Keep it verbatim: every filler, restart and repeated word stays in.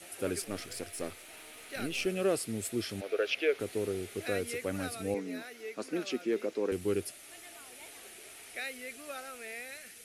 остались в наших сердцах. И еще не раз мы услышим о дурачке, который пытается поймать молнию, о смельчаке, который борется